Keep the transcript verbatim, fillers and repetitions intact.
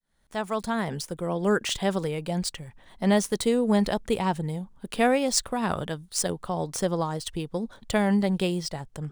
Several times the girl lurched heavily against her, and as the two went up the avenue, a curious crowd of so-called civilized people turned and gazed at them.